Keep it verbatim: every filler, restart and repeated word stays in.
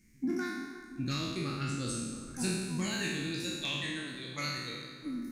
गाँव की बात बस बड़ा देखो तुम सर गाँव के अंदर बड़ा देखो